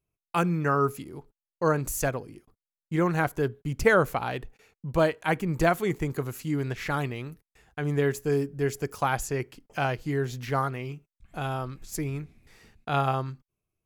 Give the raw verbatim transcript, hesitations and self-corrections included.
unnerve you or unsettle you. You don't have to be terrified, but I can definitely think of a few in The Shining. I mean, there's the there's the classic uh, "Here's Johnny" um, scene. Um,